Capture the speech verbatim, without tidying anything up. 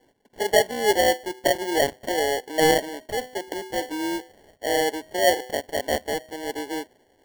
Per da dire tuttavia che in questo tipo di eh, ricerca che ha dato